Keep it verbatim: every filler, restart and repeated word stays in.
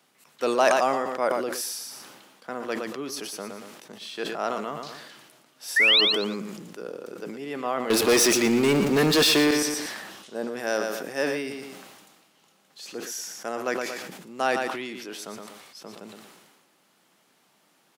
The light armor part looks kind of like boots or something. Shit, I don't know. So the, the, the medium armor is basically nin ninja shoes. Then we have heavy, just looks kind of like night greaves or some, something.